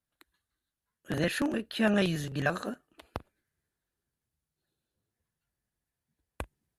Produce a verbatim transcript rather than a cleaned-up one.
D acu akka ay zegleɣ?